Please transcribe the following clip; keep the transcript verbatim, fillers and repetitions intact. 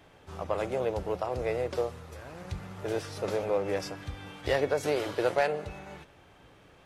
Apalagi yang lima puluh tahun kayaknya itu itu sesuatu yang luar biasa. Ya kita sih Peter Pan